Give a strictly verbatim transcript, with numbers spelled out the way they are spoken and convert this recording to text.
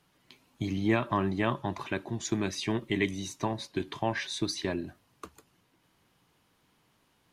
Il y a un lien entre la consommation et l'existence de tranches sociales.